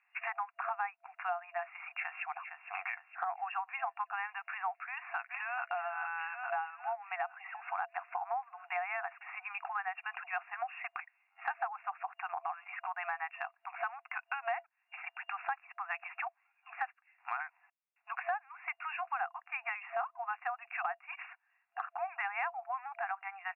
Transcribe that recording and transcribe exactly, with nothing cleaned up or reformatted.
C'est dans le travail qu'on peut arriver à ces situations-là. Alors, aujourd'hui, j'entends quand même de plus en plus que euh, bah, moi, on met la pression sur la performance, donc derrière, est-ce que c'est du micromanagement ou du harcèlement? Je ne sais plus. Ça, ça ressort fortement dans le discours des managers. Donc ça montre qu'eux-mêmes, et c'est plutôt ça qui se pose la question, ils ne savent plus. Ouais. Donc ça, nous, c'est toujours, voilà, ok, il y a eu ça, on va faire du curatif. Par contre, derrière, on remonte à l'organisation.